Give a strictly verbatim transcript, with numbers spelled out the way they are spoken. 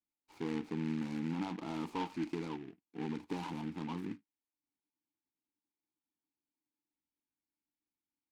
في في ان إن انا ابقى صافي كده و- ومرتاح، يعني فاهم قصدي؟